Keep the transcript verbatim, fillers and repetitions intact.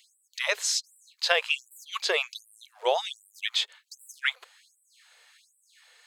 deaths taking fourteen right, which